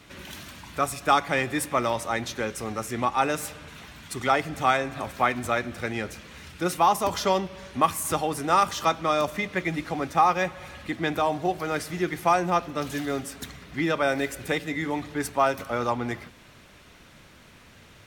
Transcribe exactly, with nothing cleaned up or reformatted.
dass sich da keine Disbalance einstellt, sondern dass ihr immer alles zu gleichen Teilen auf beiden Seiten trainiert. Das war's auch schon. Macht es zu Hause nach, schreibt mir euer Feedback in die Kommentare, gebt mir einen Daumen hoch, wenn euch das Video gefallen hat und dann sehen wir uns wieder bei der nächsten Technikübung. Bis bald, euer Dominik.